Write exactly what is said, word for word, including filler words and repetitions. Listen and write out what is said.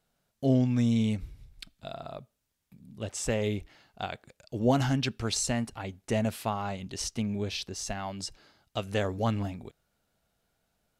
only, uh, let's say, uh, one hundred percent identify and distinguish the sounds of their one language.